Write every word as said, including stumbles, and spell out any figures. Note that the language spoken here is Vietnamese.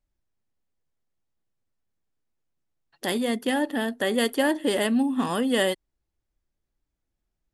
Tại gia chết hả? Tại gia chết thì em muốn hỏi về